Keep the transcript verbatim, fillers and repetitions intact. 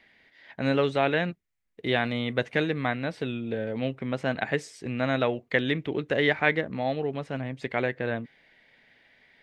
انا لو زعلان يعني بتكلم مع الناس اللي ممكن مثلا احس ان انا لو اتكلمت وقلت اي حاجه ما عمره مثلا هيمسك عليا كلام.